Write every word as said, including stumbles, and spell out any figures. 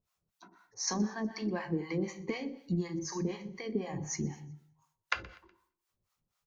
Son nativas del este y el sureste de Asia.